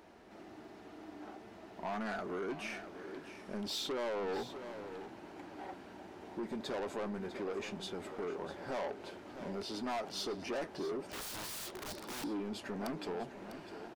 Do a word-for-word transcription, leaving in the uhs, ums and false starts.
on average, and so we can tell if our manipulations have hurt or helped. And this is not subjective, it's completely instrumental.